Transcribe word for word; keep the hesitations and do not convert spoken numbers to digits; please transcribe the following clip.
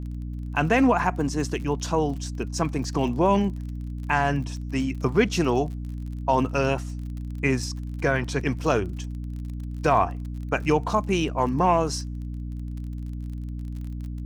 And then what happens is that you're told that something's gone wrong and the original on Earth is going to implode, die. But your copy on Mars